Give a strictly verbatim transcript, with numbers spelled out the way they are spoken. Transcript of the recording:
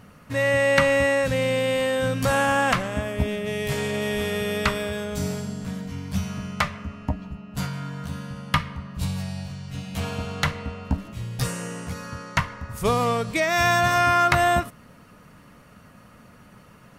in my hand. Forget